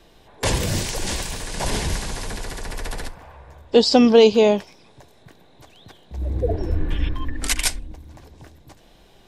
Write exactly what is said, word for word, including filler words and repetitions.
There's somebody here.